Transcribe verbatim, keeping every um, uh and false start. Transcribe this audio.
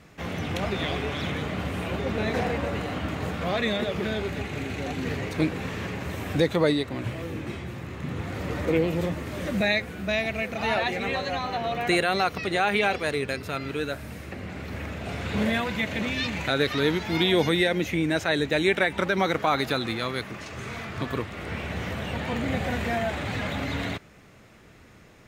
देखो भाई एक मिनट बैग बैग ट्रैक्टर तेरह लाख पचास हज़ार रुपया रेट है किसान वीरो इहदा। आ देख लो ये भी पूरी ओही है मशीन है साइलेज वाली ट्रैक्टर के मगर पा के चलती है। वेखो उपरों